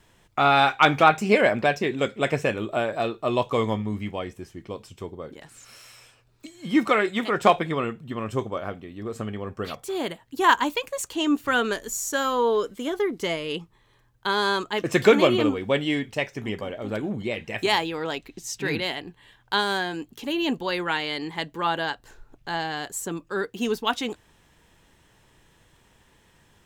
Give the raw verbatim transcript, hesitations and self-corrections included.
Uh, I'm glad to hear it. I'm glad to hear it. Look, like I said, a, a, a lot going on movie-wise this week. Lots to talk about. Yes. You've got a you've got a topic you want to you want to talk about, haven't you? You've got something you want to bring up. I did. Yeah, I think this came from so the other day. Um, I, it's a good Canadian... one, by the way. When you texted me about it, I was like, "Ooh, yeah, definitely." Yeah, you were like straight mm. in. Um, Canadian boy Ryan had brought up uh, some. Er- he was watching.